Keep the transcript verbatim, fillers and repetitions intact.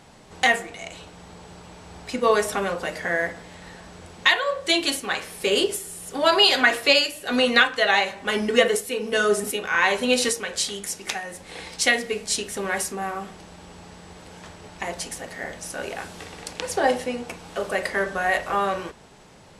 every day. People always tell me I look like her. I don't think it's my face. Well, I mean, my face, I mean, not that I, my, we have the same nose and same eye. I think it's just my cheeks because she has big cheeks, and when I smile, I have cheeks like her. So yeah, that's what I think I look like her. But um,